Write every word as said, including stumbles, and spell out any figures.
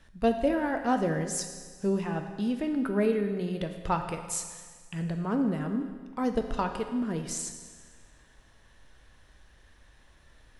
But there are others who have even greater need of pockets, and among them are the pocket mice.